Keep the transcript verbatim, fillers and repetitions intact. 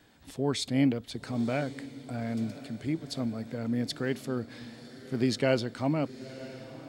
for stand-up to come back and compete with something like that. I mean, it's great for, for these guys that come up